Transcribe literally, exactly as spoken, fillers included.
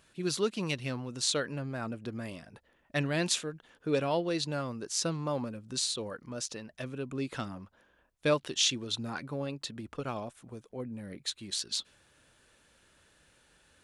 He was looking at him with a certain amount of demand, and Ransford, who had always known that some moment of this sort must inevitably come, felt that she was not going to be put off with ordinary excuses.